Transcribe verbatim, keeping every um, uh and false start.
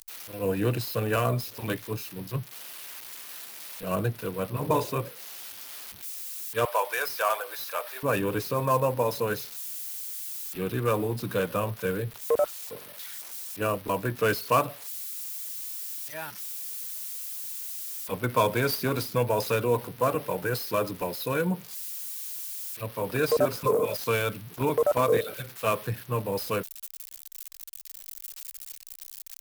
allora io resto negli anni, non l'hai conosciuto. Yani teorema basar. Ja, paldies, Jāni, viss kārtībā. Juris vēl nav nobalsojis. Juri, vēl lūdzu gaidām tevi. Jā, labi, tu esi par? Jā. Labi, paldies. Juris nobalsoja roku par. Paldies, slēdzu balsojumu. Jā, paldies. Juris nobalsoja ar roku par. Ja deputāti nobalsoja